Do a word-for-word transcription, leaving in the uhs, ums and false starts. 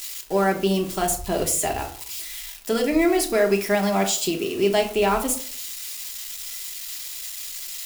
or a Beam Plus Post setup. The living room is where we currently watch T V. We'd like the office